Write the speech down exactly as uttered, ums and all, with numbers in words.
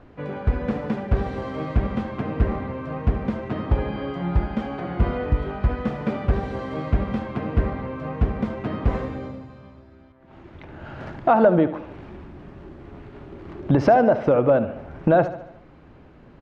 أهلا بكم. لسان الثعبان ناس